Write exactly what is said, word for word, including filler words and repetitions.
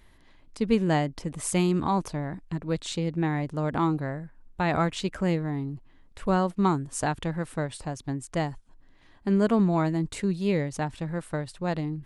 to be led to the same altar at which she had married Lord Ongar, by Archie Clavering, twelve months after her first husband's death, and little more than two years after her first wedding.